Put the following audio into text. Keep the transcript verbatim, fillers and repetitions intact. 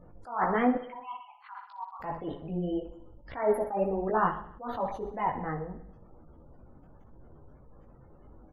ก่อนหน้านี้ก็ทำตัวปกติดีใครจะไปรู้ล่ะว่าเขาคิดแบบนั้น